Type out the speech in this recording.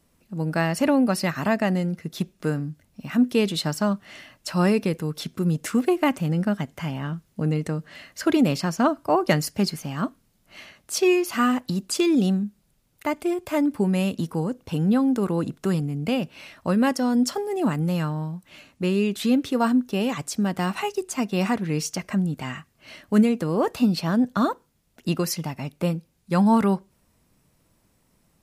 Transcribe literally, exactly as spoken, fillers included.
뭔가 새로운 것을 알아가는 그 기쁨 함께 해주셔서 저에게도 기쁨이 두 배가 되는 것 같아요. 오늘도 소리 내셔서 꼭 연습해 주세요. 칠사이칠 님, 따뜻한 봄에 이곳 백령도로 입도했는데 얼마 전 첫눈이 왔네요. 매일 지엠피와 함께 아침마다 활기차게 하루를 시작합니다. 오늘도 텐션 업! 이곳을 나갈 땐 영어로